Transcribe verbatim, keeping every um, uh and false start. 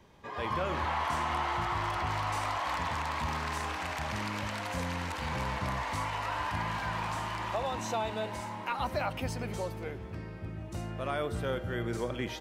They don't. Come on, Simon. I think I'll kiss him if he goes through. But I also agree with what Alicia